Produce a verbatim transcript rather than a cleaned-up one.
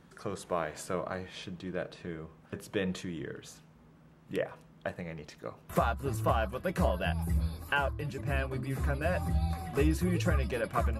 close by, so I should do that too. It's been two years. Yeah, I think I need to go. Five plus five, what they call that? Out in Japan, we viewed Kanet. Ladies, who you trying to get it poppin'?